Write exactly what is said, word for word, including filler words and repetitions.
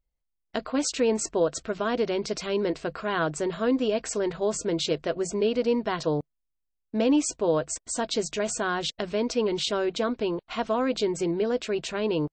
Equestrian sports provided entertainment for crowds and honed the excellent horsemanship that was needed in battle. Many sports, such as dressage, eventing and show jumping, have origins in military training,